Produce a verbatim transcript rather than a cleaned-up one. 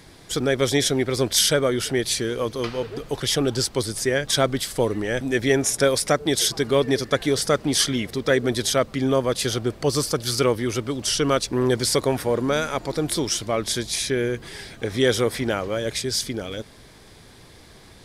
Przed najważniejszą imprezą trzeba już mieć od, od, od określone dyspozycje, trzeba być w formie, więc te ostatnie trzy tygodnie to taki ostatni szlif. Tutaj będzie trzeba pilnować się, żeby pozostać w zdrowiu, żeby utrzymać wysoką formę, a potem cóż, walczyć w wierze o finale, jak się jest w finale.